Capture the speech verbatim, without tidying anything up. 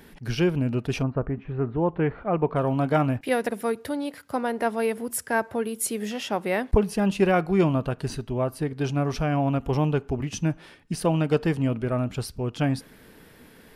grzywny do tysiąc pięćset złotych albo karą nagany. Piotr Wojtunik, Komenda Wojewódzka Policji w Rzeszowie. Policjanci reagują na takie sytuacje, gdyż naruszają one porządek publiczny i są negatywnie odbierane przez społeczeństwo.